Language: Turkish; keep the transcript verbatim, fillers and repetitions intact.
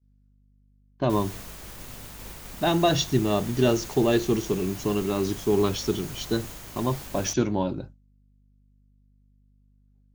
Tamam. Ben başlayayım abi. Biraz kolay soru sorarım. Sonra birazcık zorlaştırırım işte. Tamam. Başlıyorum o halde.